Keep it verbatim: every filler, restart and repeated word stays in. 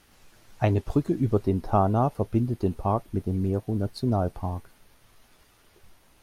Eine Brücke über den Tana verbindet den Park mit dem Meru-Nationalpark.